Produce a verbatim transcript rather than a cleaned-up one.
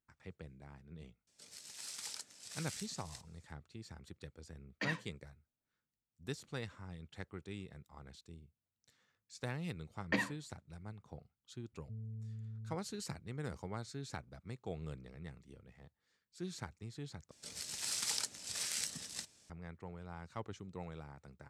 ให้เป็นได้นั่นเองอันดับที่สองนะครับที่ สามสิบเจ็ดเปอร์เซ็นต์ ใกล้เคียงกัน display high integrity and honesty แสดงให้เห็นถึงความ ซื่อสัตย์และมั่นคงซื่อตรงคำว่าซื่อสัตย์นี่ไม่ได้หมายความว่าซื่อสัตย์แบบไม่โกงเงินอย่างนั้นอย่างเดียวนะฮะซื่อสัตย์นี่ซื่อสัตย์ต่อทำงานตรงเวลาเข้าประชุมตรงเวลาต่